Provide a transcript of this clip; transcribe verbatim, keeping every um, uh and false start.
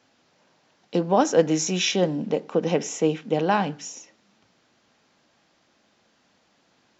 IT was A decision that could have saved their lives